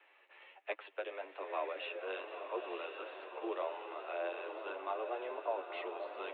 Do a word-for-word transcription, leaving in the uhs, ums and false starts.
Eksperymentowałeś w ogóle ze skórą, z malowaniem oczu, z